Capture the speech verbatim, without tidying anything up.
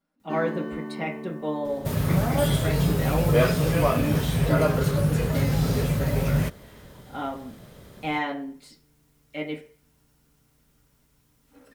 are the protectable elements. Um, and and if